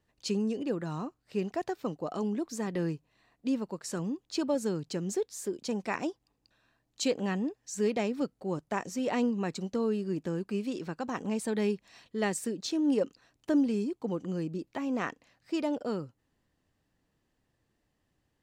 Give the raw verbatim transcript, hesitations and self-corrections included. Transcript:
Chính những điều đó khiến các tác phẩm của ông lúc ra đời, đi vào cuộc sống chưa bao giờ chấm dứt sự tranh cãi. Truyện ngắn Dưới đáy vực của Tạ Duy Anh mà chúng tôi gửi tới quý vị và các bạn ngay sau đây là sự chiêm nghiệm tâm lý của một người bị tai nạn khi đang ở